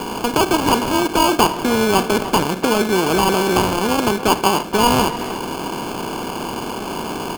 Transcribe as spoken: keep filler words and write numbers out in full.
มันก็จะทำให้เจ้าแบคทีเรียไปฝังตัวอยู่เวลามันล้างเนี่ยมันจะออกยาก